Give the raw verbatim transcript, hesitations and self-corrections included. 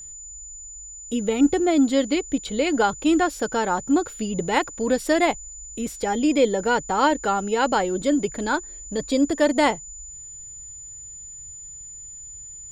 Event manager दे पिछले गाह्कें दा सकारात्मक फीडबैक पुरअसर ऐ, इस चाल्ली दे लगातार कामयाब आयोजन दिक्खना नचिंत करदा ऐ।